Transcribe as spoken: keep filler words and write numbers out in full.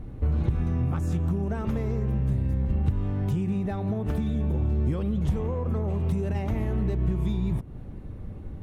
Ma sicuramente ti ridà un motivo e ogni giorno ti rende più vivo.